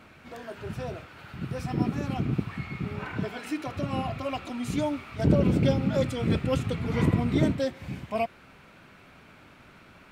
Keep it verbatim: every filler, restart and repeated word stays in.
Una tercera. De esa manera, le felicito a toda, a toda la comisión y a todos los que han hecho el depósito correspondiente para